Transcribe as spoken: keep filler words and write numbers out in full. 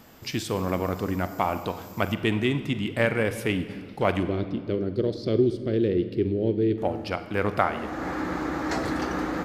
Ci sono lavoratori in appalto, ma dipendenti di R F I, coadiuvati da una grossa ruspa E L E I che muove e poggia le rotaie.